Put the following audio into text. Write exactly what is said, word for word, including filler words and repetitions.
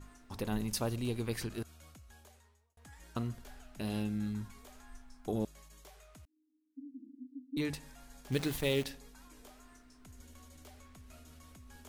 der dann in die zweite Liga gewechselt ist. Ähm, und Mittelfeld